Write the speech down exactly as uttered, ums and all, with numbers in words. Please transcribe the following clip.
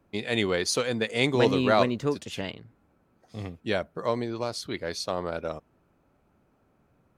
mean, anyway, so in the angle when of the you, route... When you talk to Shane. Mm-hmm. Yeah, I mean, last week I saw him at... Uh,